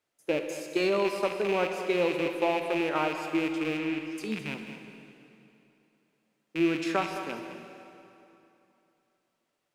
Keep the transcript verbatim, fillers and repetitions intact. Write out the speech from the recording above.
That scales, something like scales, would fall from your eyes spiritually, and you would see him. You would trust him.